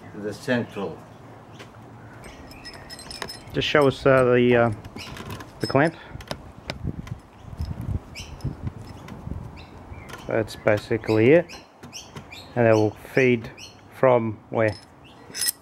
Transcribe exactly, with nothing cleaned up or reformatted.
to the central. Just show us uh, the uh, the clamp. That's basically it, and that will feed from where?